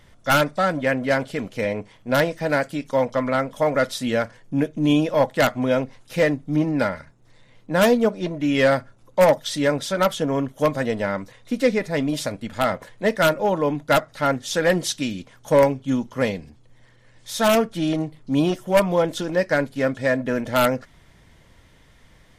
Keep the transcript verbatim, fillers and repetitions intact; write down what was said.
การต้านยันอย่างเข้มแข็งในขณะที่กองกำลังของรัสเซียหนีออกจากเมืองแคนมินนานายกอินเดียออกเสียงสนับสนุนความพยายามที่จะเฮ็ดให้มีสันติภาพในการโอ้ลมกับท่านเซเลนสกีของยูเครนชาวจีนมีความม่วนซื่นในการเตรียมแผนเดินทาง